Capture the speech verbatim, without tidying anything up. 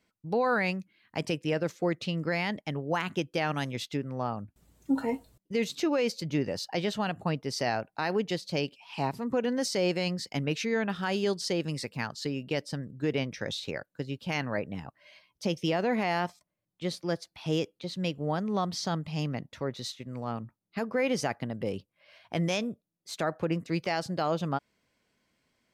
Boring. I take the other fourteen grand and whack it down on your student loan. Okay. There's two ways to do this. I just want to point this out. I would just take half and put in the savings and make sure you're in a high yield savings account so you get some good interest here, because you can right now. Take the other half, just let's pay it, just make one lump sum payment towards a student loan. How great is that going to be? And then start putting three thousand dollars a month